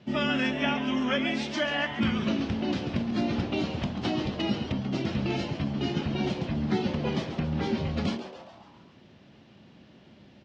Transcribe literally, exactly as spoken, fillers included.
Running out the racetrack blue.